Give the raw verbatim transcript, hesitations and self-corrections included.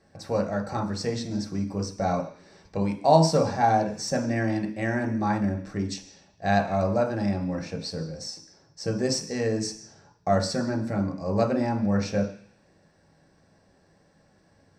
That's what our conversation this week was about. But we also had seminarian Aaron Miner preach at our eleven a.m. worship service. So this is our sermon from eleven a.m. worship.